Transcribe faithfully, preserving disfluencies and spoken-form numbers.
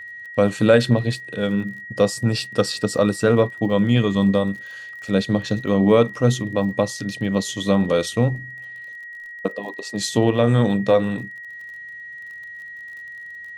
Weil vielleicht mache ich ähm, das nicht, dass ich das alles selber programmiere, sondern vielleicht mache ich das über WordPress und dann bastel ich mir was zusammen, weißt du? Da dauert das nicht so lange und dann